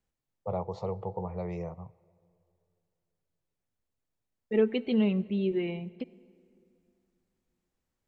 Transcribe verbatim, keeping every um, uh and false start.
para gozar un poco más la vida, ¿no? Pero ¿qué te lo impide? ¿Qué